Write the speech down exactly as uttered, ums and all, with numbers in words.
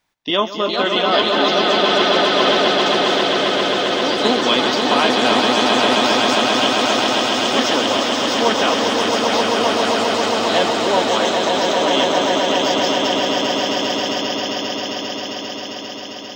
The Alpha thirty-nine. Full weight is five thousand. Partial weight is four thousand. And full weight is three thousand.